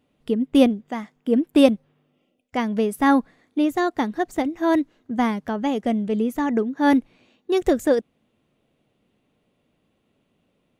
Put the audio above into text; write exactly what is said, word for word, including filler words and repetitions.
kiếm tiền và kiếm tiền. Càng về sau, lý do càng hấp dẫn hơn và có vẻ gần với lý do đúng hơn. Nhưng thực sự